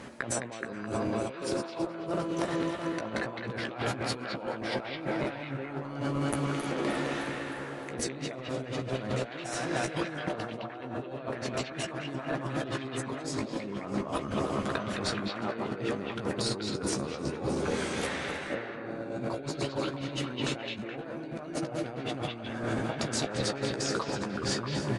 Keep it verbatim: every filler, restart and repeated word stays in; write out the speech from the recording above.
ganz normal in normale Holz. Dann kann man in der Schleifenzone aber auch einen Stein reinbringen. Jetzt will ich aber vielleicht ein kleines, also normalen Bohrer ganz kleines noch in die Wand machen, weil ich will einen großen Loch in die Wand machen und kann das in die Wand ich am Unterholz zusetzen oder so. Ein großes Loch kann ich nicht mit einem kleinen Bohrer in die Wand, dafür habe ich noch ein anderes Werkzeug, das kostet ein bisschen.